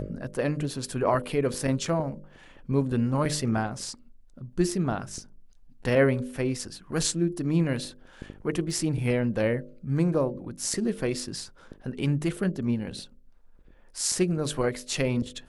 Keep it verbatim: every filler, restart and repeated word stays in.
at the entrances to the Arcade of Saint Jean moved a noisy mass, a busy mass. Daring faces, resolute demeanors were to be seen here and there, mingled with silly faces and indifferent demeanors. Signals were exchanged,